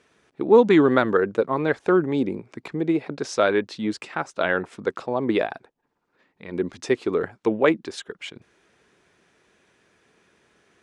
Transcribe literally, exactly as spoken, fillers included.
It will be remembered that on their third meeting, the committee had decided to use cast iron for the Columbiad, and in particular, the white description.